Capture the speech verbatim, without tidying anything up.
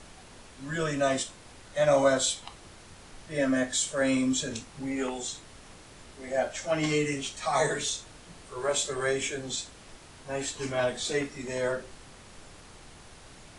really nice N O S B M X frames and wheels. We have twenty-eight inch tires for restorations. Nice pneumatic safety there.